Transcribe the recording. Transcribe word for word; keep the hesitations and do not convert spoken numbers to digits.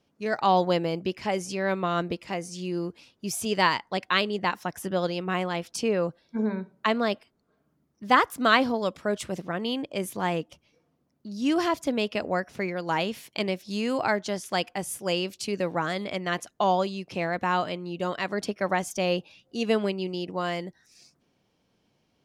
you're all women, because you're a mom, because you you see that, like, I need that flexibility in my life too. Mm-hmm. I'm like, that's my whole approach with running is like, you have to make it work for your life. And if you are just like a slave to the run and that's all you care about and you don't ever take a rest day, even when you need one,